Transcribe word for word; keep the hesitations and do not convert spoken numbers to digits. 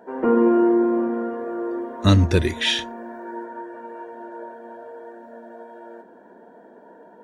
अंतरिक्ष।